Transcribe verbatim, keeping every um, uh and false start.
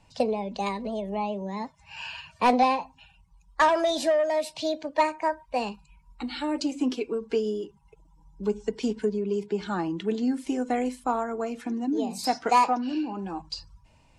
to know down here very well. And uh, I'll meet all those people back up there. And how do you think it will be with the people you leave behind? Will you feel very far away from them, yes, separate that, from them, or not?